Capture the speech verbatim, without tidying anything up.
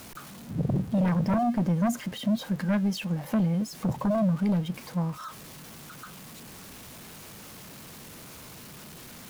Il ordonne que des inscriptions soient gravées sur la falaise pour commémorer la victoire.